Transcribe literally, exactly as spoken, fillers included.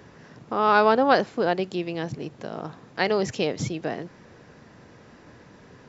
Oh, I wonder what food are they giving us later. I know it's K F C but